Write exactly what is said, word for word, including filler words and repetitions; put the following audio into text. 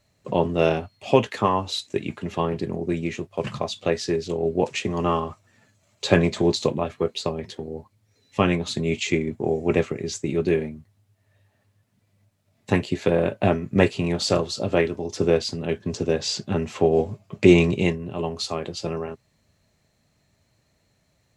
on the podcast that you can find in all the usual podcast places, or watching on our turning towards dot life website, or finding us on YouTube, or whatever it is that you're doing. Thank you for um, making yourselves available to this and open to this, and for being in alongside us and around.